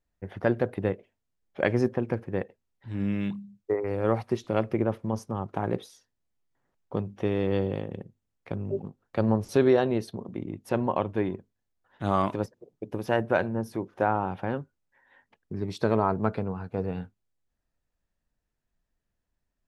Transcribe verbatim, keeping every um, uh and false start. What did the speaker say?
في تالتة ابتدائي، في أجازة تالتة ابتدائي. مم. آه، رحت اشتغلت كده في مصنع بتاع لبس. كنت آه، كان كان منصبي يعني اسمه بيتسمى أرضية. كنت اه. بس كنت بساعد بقى الناس وبتاع، فاهم، اللي بيشتغلوا على المكن وهكذا يعني.